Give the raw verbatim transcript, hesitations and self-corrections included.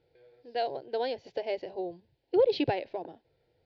the the one your sister has at home eh where did she buy it from ah